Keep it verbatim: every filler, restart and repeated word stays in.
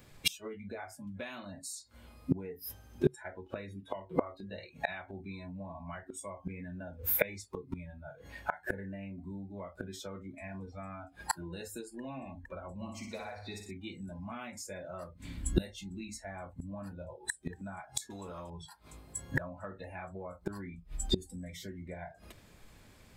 Make sure you got some balance with the type of plays we talked about today. Apple being one, Microsoft being another, Facebook being another. I could have named Google, I could have showed you Amazon. The list is long, but I want you guys just to get in the mindset of let you at least have one of those, if not two of those. Don't hurt to have all three, just to make sure you got